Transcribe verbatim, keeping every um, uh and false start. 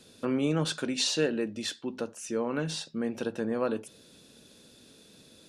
Armino scrisse le "Disputationes" mentre teneva lezioni.